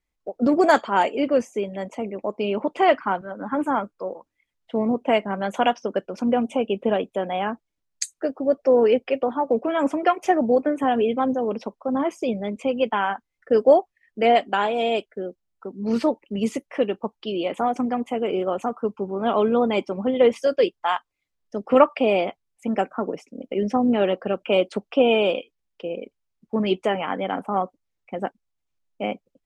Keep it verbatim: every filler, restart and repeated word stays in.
어 누구나 다 읽을 수 있는 책이고 어디 호텔 가면은 항상 또 좋은 호텔 가면 서랍 속에 또 성경책이 들어 있잖아요. 그 그것도 읽기도 하고 그냥 '성경책은 모든 사람이 일반적으로 접근할 수 있는 책이다.' 그리고 내 나의 그 그 무속 리스크를 벗기 위해서 '성경책을 읽어서 그 부분을 언론에 좀 흘릴 수도 있다.' 좀 그렇게 생각하고 있습니다. 윤석열을 그렇게 좋게 이렇게 보는 입장이 아니라서 그래서 예.